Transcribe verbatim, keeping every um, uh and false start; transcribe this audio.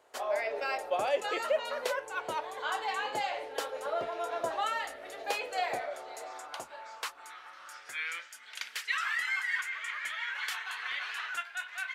All right, five. Five? On it, on it. Come on, come on, come on. Put your face there.